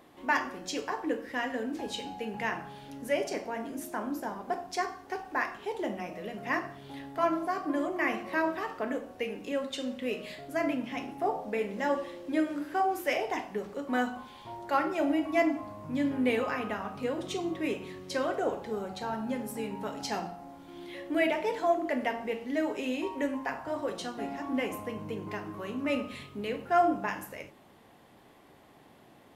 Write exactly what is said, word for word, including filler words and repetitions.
Bạn phải chịu áp lực khá lớn về chuyện tình cảm, dễ trải qua những sóng gió bất trắc, thất bại hết lần này tới lần khác. Con giáp nữ này khao khát có được tình yêu chung thủy, gia đình hạnh phúc, bền lâu nhưng không dễ đạt được ước mơ. Có nhiều nguyên nhân, nhưng nếu ai đó thiếu chung thủy, chớ đổ thừa cho nhân duyên vợ chồng. Người đã kết hôn cần đặc biệt lưu ý đừng tạo cơ hội cho người khác nảy sinh tình cảm với mình, nếu không bạn sẽ